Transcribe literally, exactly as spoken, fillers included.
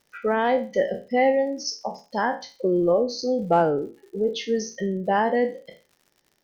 cried the appearance of that colossal bulk which was embedded